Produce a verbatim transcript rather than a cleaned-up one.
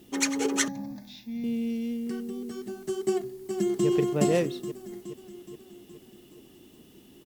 Я притворяюсь.